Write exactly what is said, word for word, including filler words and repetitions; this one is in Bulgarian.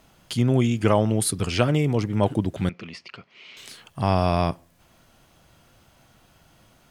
кино и игрално съдържание и може би малко документалистика. А,